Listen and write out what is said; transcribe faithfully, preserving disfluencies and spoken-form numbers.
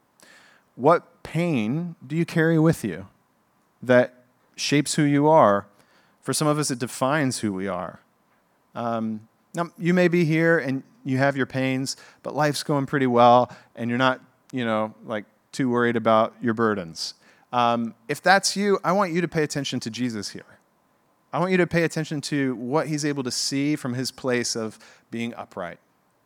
What pain do you carry with you that shapes who you are? For some of us, it defines who we are. Um, now, you may be here and you have your pains, but life's going pretty well, and you're not, you know, like too worried about your burdens. Um, if that's you, I want you to pay attention to Jesus here. I want you to pay attention to what he's able to see from his place of being upright.